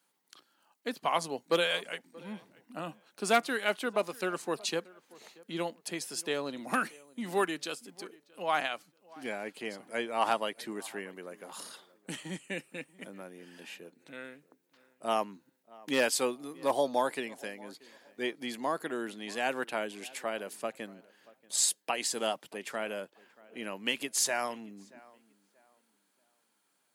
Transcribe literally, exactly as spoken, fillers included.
It's possible, but I, I, I, I don't know. Because after after about the third or fourth chip, you don't taste the stale anymore. You've already adjusted to it. Well, I have. Yeah, I can't. I, I'll have like two or three and be like, ugh, I'm not eating this shit. All right. Um, yeah, so the, the whole marketing thing is they, these marketers and these advertisers try to fucking spice it up. They try to, you know, make it sound